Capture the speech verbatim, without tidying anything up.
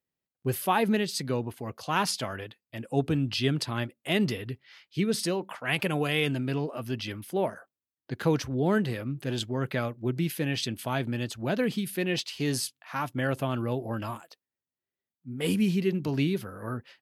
With five minutes to go before class started and open gym time ended, he was still cranking away in the middle of the gym floor. The coach warned him that his workout would be finished in five minutes, whether he finished his half marathon row or not. Maybe he didn't believe her, or